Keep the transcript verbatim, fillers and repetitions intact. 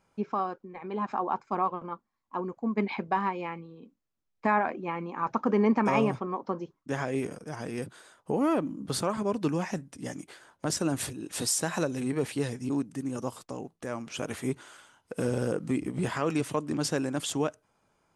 لطيفة نعملها في أوقات فراغنا أو نكون بنحبها يعني. تعرف يعني أعتقد إن أنت معايا في اه النقطة دي. دي حقيقة دي حقيقة. هو بصراحة برضو الواحد يعني مثلا في ال- في السحلة اللي بيبقى فيها دي والدنيا ضغطة وبتاع ومش عارف ايه، آه بي- بيحاول يفضي مثلا لنفسه وقت